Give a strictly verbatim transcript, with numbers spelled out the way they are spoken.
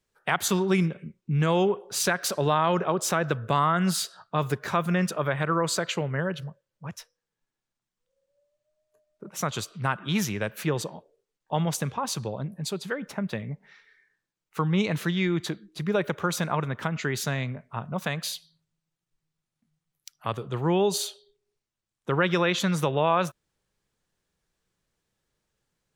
Absolutely no sex allowed outside the bonds of the covenant of a heterosexual marriage. What? That's not just not easy. That feels almost impossible. And, and so it's very tempting for me and for you to, to be like the person out in the country saying, uh, no thanks. Uh, the, the rules, the regulations, the laws,